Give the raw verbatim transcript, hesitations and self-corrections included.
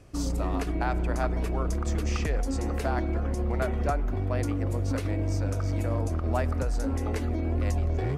Stop. After having worked two shifts in the factory, when I'm done complaining, he looks at me and he says, you know, life doesn't owe you anything.